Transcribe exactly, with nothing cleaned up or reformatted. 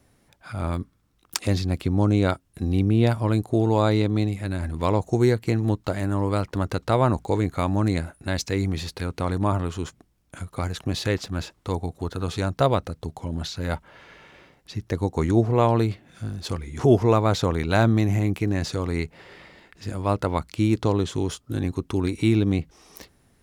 Ää, ensinnäkin monia nimiä olin kuullut aiemmin ja nähnyt valokuviakin, mutta en ollut välttämättä tavannut kovinkaan monia näistä ihmisistä, joita oli mahdollisuus kahdeskymmenesseitsemäs toukokuuta tosiaan tavata Tukholmassa. Ja sitten koko juhla oli, se oli juhlava, se oli lämminhenkinen, se oli se valtava kiitollisuus, niin kuin tuli ilmi.